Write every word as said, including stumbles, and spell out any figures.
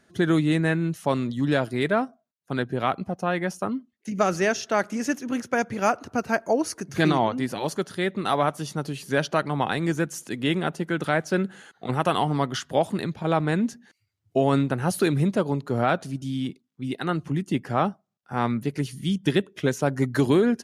Plädoyer nennen von Julia Reda von der Piratenpartei gestern. Die war sehr stark. Die ist jetzt übrigens bei der Piratenpartei ausgetreten. Genau, die ist ausgetreten, aber hat sich natürlich sehr stark nochmal eingesetzt gegen Artikel dreizehn und hat dann auch nochmal gesprochen im Parlament. Und dann hast du im Hintergrund gehört, wie die, wie die anderen Politiker ähm, wirklich wie Drittklässler gegrölt